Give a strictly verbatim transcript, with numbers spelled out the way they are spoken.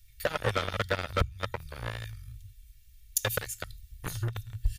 e la larga, la lunga quando è, è fresca.